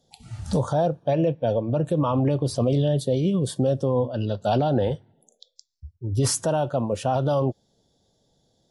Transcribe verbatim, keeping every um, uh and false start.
तो खैर पहले पैगंबर के मामले को समझ लेना चाहिए। उसमें तो अल्लाह ताला ने जिस तरह का मुशाहदा उन